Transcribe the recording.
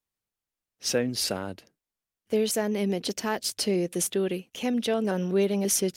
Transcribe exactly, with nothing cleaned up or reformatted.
Sounds sad. There's an image attached to the story. Kim Jong-un wearing a suit